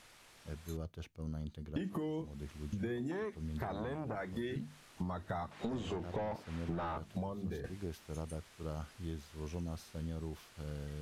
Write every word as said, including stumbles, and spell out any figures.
była też pełna integracja Iko, młodych ludzi. Denye kalendagi maka nzukọ na Monday. Jest to rada, która jest złożona z seniorów